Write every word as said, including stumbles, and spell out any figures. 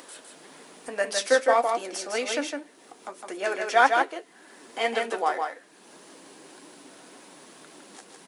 and then strip off the insulation of the outer jacket and of the wire.